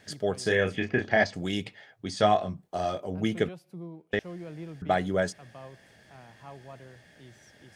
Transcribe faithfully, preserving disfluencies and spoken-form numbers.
Sports sales. Just this past week, we saw um, uh, a And week so of just to show you a little by bit U S about uh, how water is, is